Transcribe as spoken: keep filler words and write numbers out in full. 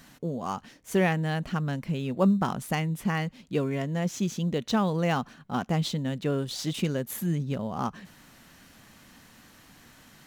物啊。虽然呢他们可以温饱三餐，有人呢细心的照料啊，但是呢就失去了自由啊。